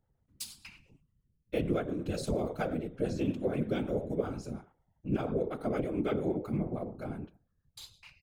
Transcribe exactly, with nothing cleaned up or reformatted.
Edward Muteesa wa kabiri President wa Uganda w'okubanza nabwo akaba ali omugabe w'obukama bwa Buganda.